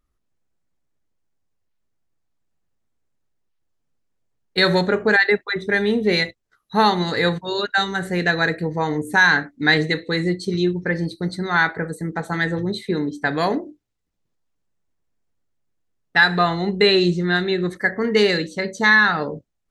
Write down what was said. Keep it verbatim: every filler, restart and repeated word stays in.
Eu vou procurar depois para mim ver. Rômulo, eu vou dar uma saída agora que eu vou almoçar, mas depois eu te ligo para a gente continuar, para você me passar mais alguns filmes, tá bom? Tá bom, um beijo, meu amigo. Fica com Deus. Tchau, tchau.